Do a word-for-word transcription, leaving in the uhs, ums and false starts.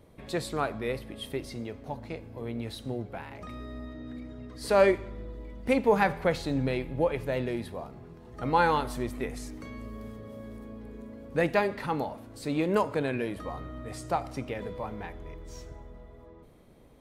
just like this, which fits in your pocket or in your small bag. So people have questioned me, what if they lose one? And my answer is this: they don't come off, so you're not going to lose one. They're stuck together by magnets.